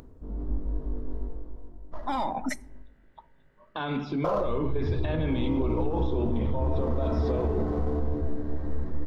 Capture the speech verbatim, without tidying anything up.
Oh. And tomorrow his enemy would also be part of that soul.